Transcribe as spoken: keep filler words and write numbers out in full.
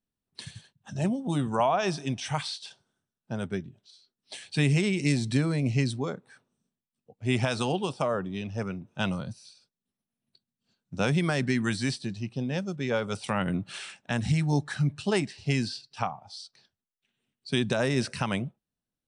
And then will we rise in trust and obedience. See, he is doing his work. He has all authority in heaven and earth. Though he may be resisted, he can never be overthrown, and he will complete his task. So your day is coming